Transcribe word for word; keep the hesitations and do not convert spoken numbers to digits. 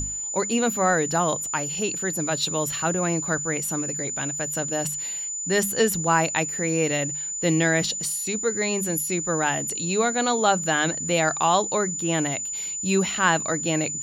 Or even for our adults, I hate fruits and vegetables. How do I incorporate some of the great benefits of this? This is why I created the Nourish Super Greens and Super Reds. You are going to love them. They are all organic. You have organic